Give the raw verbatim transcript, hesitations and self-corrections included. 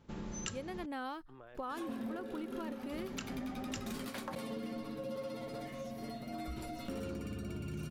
என்னங்கண்ணா பால் இவ்வளவு புளிப்பா இருக்கு?